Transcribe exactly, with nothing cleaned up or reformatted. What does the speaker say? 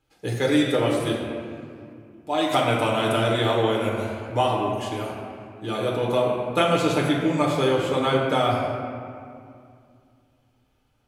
ehkä riittävästi paikannetaan näitä eri alueiden vahvuuksia. Ja, ja tuota, tämmöisessäkin kunnassa, jossa näyttää